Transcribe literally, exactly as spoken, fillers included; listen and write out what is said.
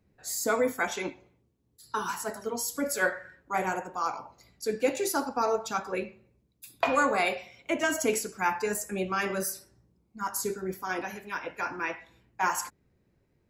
So refreshing. Oh, it's like a little spritzer right out of the bottle. So get yourself a bottle of Chuckley, pour away. It does take some practice. I mean, mine was not super refined. I have not gotten my Basque